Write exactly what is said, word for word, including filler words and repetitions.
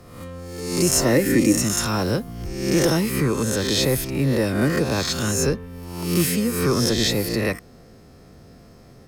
Die zwei für die Zentrale, die drei für unser Geschäft in der Mönckebergstraße, die vier für unser Geschäft in der